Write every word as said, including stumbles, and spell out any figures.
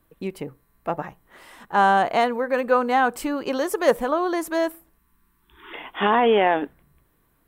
You too. Bye-bye. Uh, and we're going to go now to Elizabeth. Hello, Elizabeth. Hi. Uh,